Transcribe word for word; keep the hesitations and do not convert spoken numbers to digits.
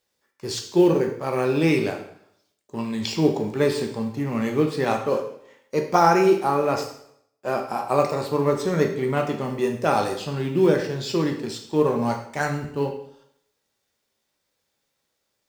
che scorre parallela con il suo complesso e continuo negoziato, è pari alla, alla trasformazione climatico-ambientale. Sono i due ascensori che scorrono accanto